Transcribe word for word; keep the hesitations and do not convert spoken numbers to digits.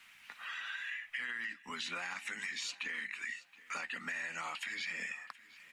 Harry was laughing hysterically, like a man off his head.